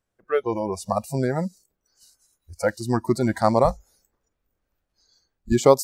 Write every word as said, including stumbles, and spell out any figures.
Tablet oder das Smartphone nehmen. Ich zeige das mal kurz in die Kamera. Ihr schaut